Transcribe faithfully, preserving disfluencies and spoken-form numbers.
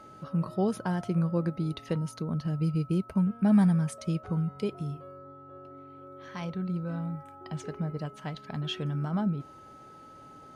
Noch im großartigen Ruhrgebiet findest du unter w w w punkt mama namaste punkt d e. Hi du Liebe, es wird mal wieder Zeit für eine schöne Mama-Meet.